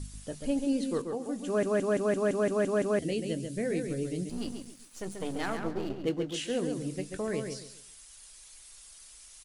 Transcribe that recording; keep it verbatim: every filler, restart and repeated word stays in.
The Pinkies were overjoyed and made them very brave indeed, since they now believed they would surely be victorious.